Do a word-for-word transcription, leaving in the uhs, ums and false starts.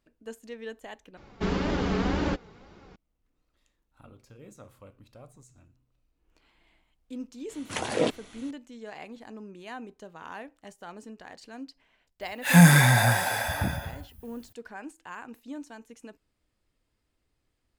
dass du dir wieder Zeit genommen hast. Hallo Theresa, freut mich da zu sein. In diesem Fall verbindet dich ja eigentlich auch noch mehr mit der Wahl als damals in Deutschland. Deine Familie ist in Frankreich und du kannst auch am vierundzwanzigsten